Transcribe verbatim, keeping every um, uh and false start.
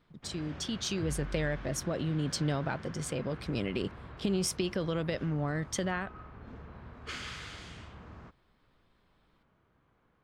to teach you as a therapist what you need to know about the disabled community. Can you speak a little bit more to that?